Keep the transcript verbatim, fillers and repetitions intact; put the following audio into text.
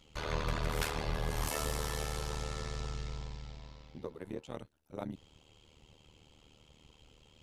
Dobry wieczór, Lami.